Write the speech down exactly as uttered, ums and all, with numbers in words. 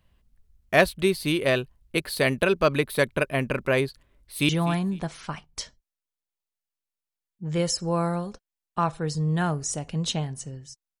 S D C L ਇੱਕ central public sector enterprise C Join the fight. This world offers no second chances.